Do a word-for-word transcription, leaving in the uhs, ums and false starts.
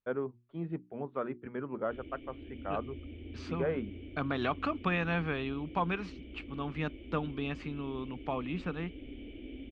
quinze pontos ali, primeiro lugar, já tá classificado. Isso Diga aí. é a melhor campanha, né, velho? O Palmeiras, tipo, não vinha tão bem assim no, no Paulista, né?